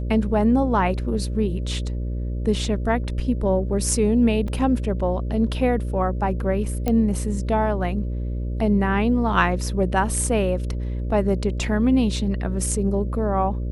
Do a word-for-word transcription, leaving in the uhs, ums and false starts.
And when the light was reached, the shipwrecked people were soon made comfortable and cared for by Grace and Missus Darling, and nine lives were thus saved by the determination of a single girl.